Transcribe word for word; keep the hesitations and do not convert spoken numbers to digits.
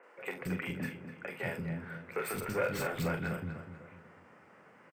Get the beat again. Listen to that sound like that.